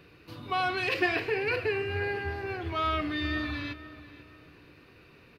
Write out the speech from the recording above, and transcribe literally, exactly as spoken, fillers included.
Mommy! Mommy!